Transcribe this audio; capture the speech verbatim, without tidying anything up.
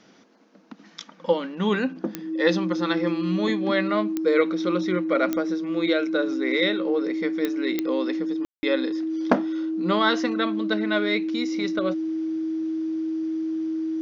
o Null. Es un personaje muy bueno, pero que solo sirve para fases muy altas de él o de jefes, o de jefes mundiales. No hacen gran puntaje en A B X, sí está bastante